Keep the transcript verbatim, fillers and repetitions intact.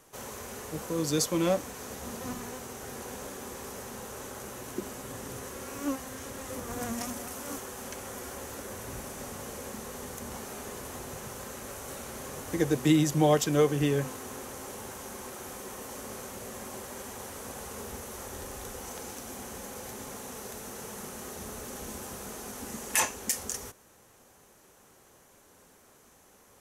We'll close this one up. Look at the bees marching over here.